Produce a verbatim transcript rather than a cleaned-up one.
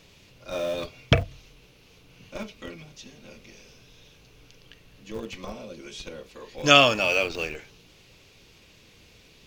Uh, that's pretty much it, I guess. George Miley was there for a while. No, no, that was later.